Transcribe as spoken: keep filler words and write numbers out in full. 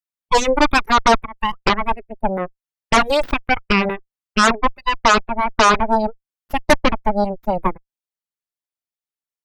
കേന്ദ്ര കഥാപാത്രത്തെ അവതരിപ്പിക്കുന്ന അലി സക്കർ ആണ് ആൽബത്തിലെ പാട്ടുകൾ പാടുകയും ചിട്ടപ്പെടുത്തുകയും ചെയ്തത്.